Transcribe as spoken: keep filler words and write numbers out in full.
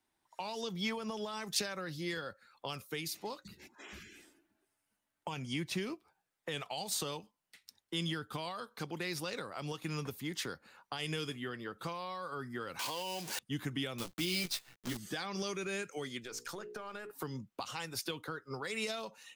All of you in the live chat are here on Facebook, on YouTube, and also in your car. A couple days later, I'm looking into the future. I know that you're in your car or you're at home. You could be on the beach. You've downloaded it or you just clicked on it from Behind the Steel Curtain Radio.